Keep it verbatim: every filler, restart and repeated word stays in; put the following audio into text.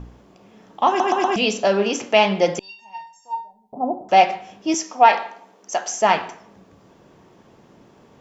All his energies already spent the daytime, so when he comes back, he's quite subsided.